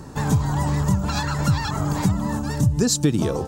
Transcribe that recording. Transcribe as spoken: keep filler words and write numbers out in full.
This video